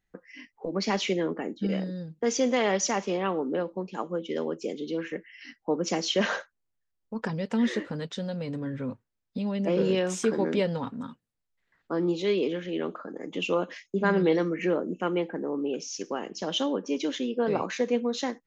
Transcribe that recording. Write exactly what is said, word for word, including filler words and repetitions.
活不下去那种感觉。嗯，但现在夏天让我没有空调，会觉得我简直就是活不下去了。我感觉当时可能真的没那么热，因为那个气候变暖嘛。呃，你这也就是一种可能，就说一方面没那么热，嗯、一方面可能我们也习惯。小时候我记得就是一个老式的电风扇，